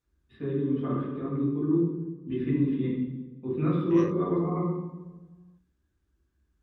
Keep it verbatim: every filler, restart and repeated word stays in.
سالي ومش عارف الكلام ده كله بيفيدني فيه، وفي نفس الوقت إيه. بقى بعرف